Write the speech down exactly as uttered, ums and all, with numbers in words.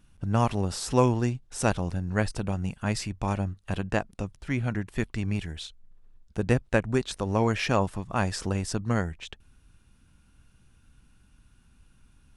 The Nautilus slowly settled and rested on the icy bottom at a depth of three hundred fifty meters, the depth at which the lower shelf of ice lay submerged.